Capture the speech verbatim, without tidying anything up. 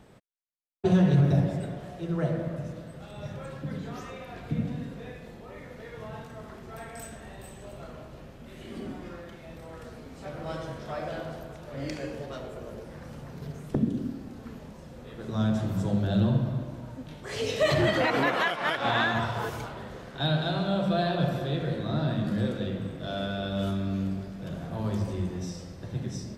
Behind me with that, in the red. Favorite lines from Trigun, or you even Full Metal? Favorite lines from Full Metal? uh, I, I don't know if I have a favorite line, really. Um, I always do this. I think it's